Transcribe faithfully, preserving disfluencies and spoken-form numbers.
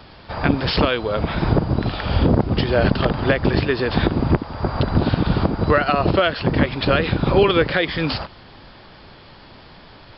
and the slow worm, which is a type of legless lizard. We're at our first location today. All of the locations